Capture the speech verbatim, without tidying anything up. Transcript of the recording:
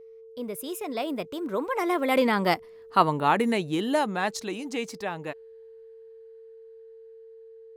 இந்த சீசன்ல இந்த டீம் ரொம்ப நல்லா விளையாடினாங்க. அவங்க ஆடின எல்லா மேட்ச்லயும் ஜெயிச்சிட்டாங்க.